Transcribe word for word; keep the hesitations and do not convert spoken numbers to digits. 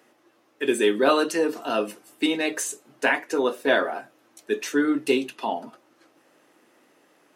It is a relative of Phoenix dactylifera, the true date palm.